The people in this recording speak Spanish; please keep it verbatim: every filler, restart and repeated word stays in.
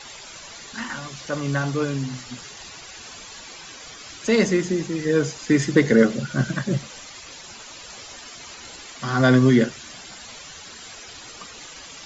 Ah, caminando en... Sí, sí, sí, sí, es, sí, sí te creo. Ah, dale, muy bien.